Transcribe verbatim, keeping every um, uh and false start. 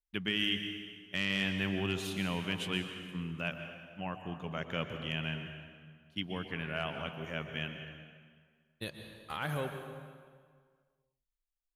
to be, and then we'll just, you know, eventually from that mark we'll go back up again and keep working it out like we have been. Yeah, I hope